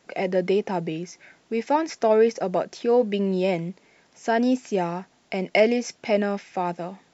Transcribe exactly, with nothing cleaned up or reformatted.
at the database we found stories about Teo Bee Yen, Sunny Sia and Alice Pennefather.